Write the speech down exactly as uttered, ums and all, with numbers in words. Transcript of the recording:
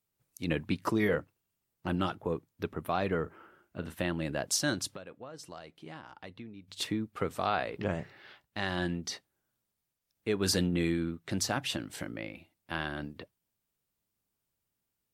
You know, to be clear, I'm not, quote, the provider of the family in that sense, but it was like, yeah, I do need to provide. Right. And it was a new conception for me. And